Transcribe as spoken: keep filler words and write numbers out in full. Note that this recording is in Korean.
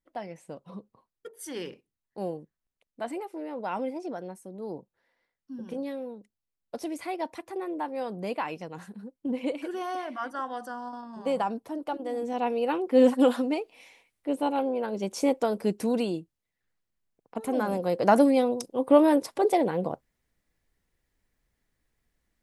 당했어. 그치? 어. 나 생각해보면 뭐 아무리 셋이 만났어도 응. 그냥 어차피 사이가 파탄난다면 내가 아니잖아. 내, 그래, 맞아, 내 맞아. 남편감 되는 응. 사람이랑 그 사람의 그 사람이랑 이제 친했던 그 둘이 파탄나는 어. 거니까 나도 그냥 어, 그러면 첫 번째가 나은 것 같아.